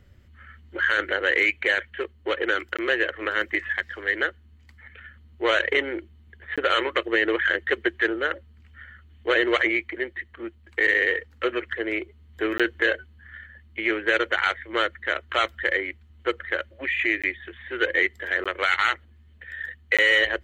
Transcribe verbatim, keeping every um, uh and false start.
maxaan dhahdaa ay gaarto waa inaan annaga run ahaantiis xakamayna waa in sida aan u dhaqmayno waxaan ka bedelnaa waa in wacyigelinta guud ee cudurkani dowladda iyo wasaaradda caafimaadka qaabka ay dadka ugu sheegayso sida ay tahay la raacaa ee